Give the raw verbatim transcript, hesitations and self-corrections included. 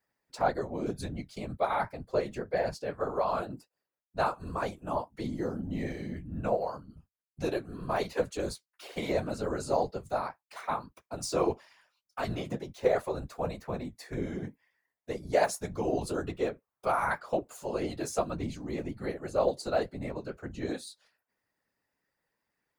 Tiger Woods and you came back and played your best ever round, that might not be your new norm, that it might have just came as a result of that camp. And so I need to be careful in twenty twenty-two that, yes, the goals are to get back, hopefully, to some of these really great results that I've been able to produce.